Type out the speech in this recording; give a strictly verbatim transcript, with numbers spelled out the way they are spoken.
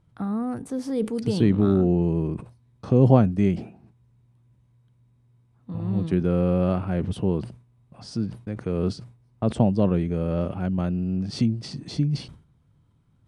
啊，这是一部电影吗？这是一部科幻电影，嗯、我觉得还不错，是那个他创造了一个还蛮新新奇